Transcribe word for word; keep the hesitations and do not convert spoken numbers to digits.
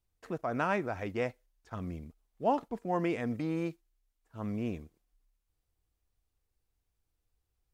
Tlifanai v'hayeh tamim. Walk before me and be tamim.